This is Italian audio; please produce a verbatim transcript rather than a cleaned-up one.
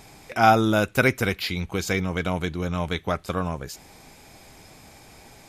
al tre tre cinque sei nove nove due nove quattro nove.